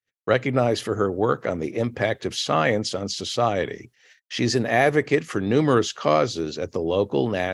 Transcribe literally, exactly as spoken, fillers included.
recognized for her work on the impact of science on society. She's an advocate for numerous causes at the local, national,